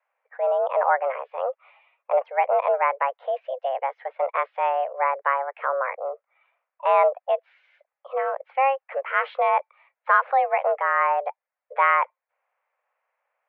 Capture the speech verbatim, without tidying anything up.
Cleaning and Organizing, and it's written and read by Casey Davis with an essay read by Raquel Martin. And it's, you know, it's a very compassionate, thoughtfully written guide that